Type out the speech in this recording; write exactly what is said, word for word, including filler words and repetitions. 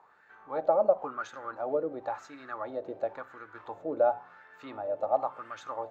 ويتعلق المشروع الأول بتحسين نوعية التكفل بالطفولة، فيما يتعلق المشروع